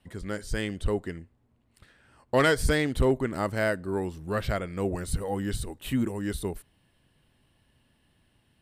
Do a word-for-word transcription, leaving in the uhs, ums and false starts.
Because in that same token, on that same token, I've had girls rush out of nowhere and say, oh, you're so cute. Oh, you're so